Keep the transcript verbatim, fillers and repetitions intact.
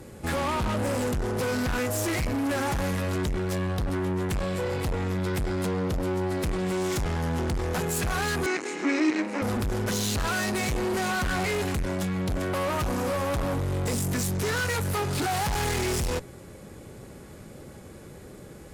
Calling the lights ignite. A time is freedom, a shining night. Oh, it's this beautiful place.